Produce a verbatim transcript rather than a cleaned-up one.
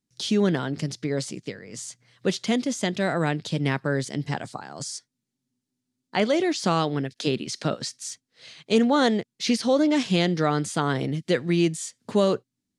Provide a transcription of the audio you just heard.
QAnon conspiracy theories, which tend to center around kidnappers and pedophiles. I later saw one of Katie's posts. In one, she's holding a hand-drawn sign that reads, quote,